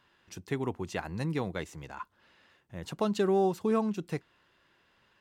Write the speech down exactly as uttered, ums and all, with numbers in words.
주택으로 보지 않는 경우가 있습니다. 첫 번째로 소형주택